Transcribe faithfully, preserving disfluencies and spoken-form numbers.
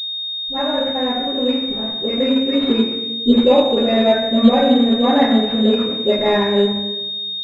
väga puudu võtmast ja kõik püsid, mis kokku löövad, on valminud vanemliku lihtsuste käel.